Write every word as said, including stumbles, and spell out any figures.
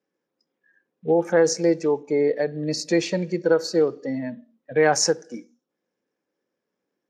वो फ़ैसले जो कि एडमिनिस्ट्रेशन की तरफ से होते हैं, रियासत की